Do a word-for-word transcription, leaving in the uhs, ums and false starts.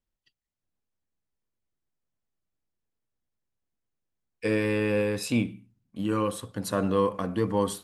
Eh, sì, io sto pensando a due posti